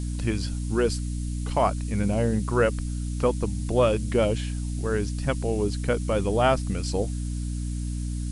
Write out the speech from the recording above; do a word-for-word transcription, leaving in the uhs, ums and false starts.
his wrist caught in an iron grip, felt the blood gush where his temple was cut by the last missile.